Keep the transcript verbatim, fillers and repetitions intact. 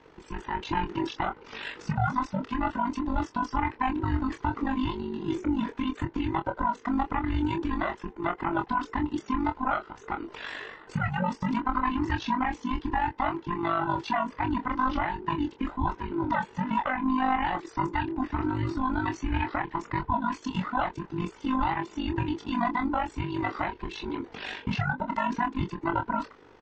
Совершеннейшего. Сразу сутки на фронте было сто сорок пять боевых столкновений, из них тридцать три на Покровском направлении, двенадцать на Краматорском и семь на Кураховском. Сегодня мы в студии поговорим, зачем Россия кидает танки на Волчанск. Они продолжают давить пехотой. Удастся ли армии РФ создать буферную зону на севере Харьковской области и хватит ли силы России давить и на Донбассе, и на Харьковщине? Еще мы попытаемся ответить на вопрос,